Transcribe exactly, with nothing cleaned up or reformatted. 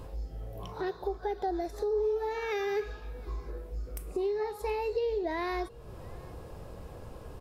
Ocupa toda sua. Se você é de lá.